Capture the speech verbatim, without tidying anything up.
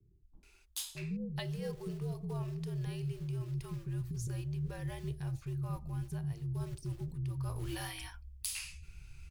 aliyegundua kuwa mto Nile ndio mto mrefu zaidi barani Afrika wa kwanza alikuwa mzungu kutoka Ulaya.